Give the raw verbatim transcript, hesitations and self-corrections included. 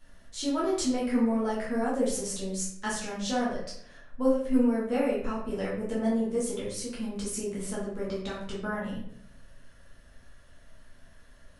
She wanted to make her more like her other sisters, Esther and Charlotte, both of whom were very popular with the many visitors who came to see the celebrated Doctor Burney.